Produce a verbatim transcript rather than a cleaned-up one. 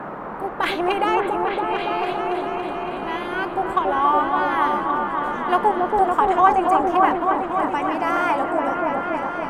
กูไปไม่ได้จริงๆนะกูขอร้องอ่ะแล้วกูกูขอโทษจริงๆที่แบบกูไปไม่ได้แล้วกูแบบ